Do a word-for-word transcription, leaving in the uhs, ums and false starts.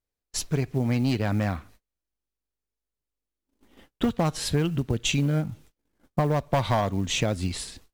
spre pomenirea mea. Tot astfel, după cină, a luat paharul și a zis: